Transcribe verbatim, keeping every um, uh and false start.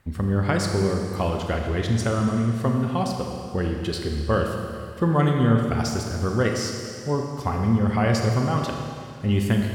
from your high school or college graduation ceremony, from the hospital where you've just given birth, from running your fastest ever race, or climbing your highest ever mountain, and you think,